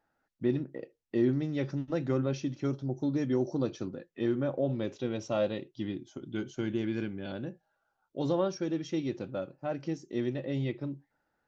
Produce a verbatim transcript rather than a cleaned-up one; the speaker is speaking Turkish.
Benim e- evimin yakınında Gölbaşı İlköğretim Okulu diye bir okul açıldı. Evime on metre vesaire gibi sö- söyleyebilirim yani. O zaman şöyle bir şey getirdiler. Herkes evine en yakın